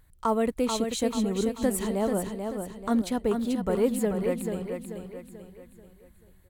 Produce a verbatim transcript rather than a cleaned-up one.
आवडते शिक्षक निवृत्त झाल्यावर आमच्यापैकी बरेच जण रडले.